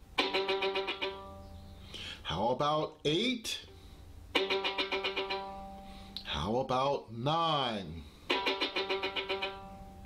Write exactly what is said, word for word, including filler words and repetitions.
How about eight? How about nine?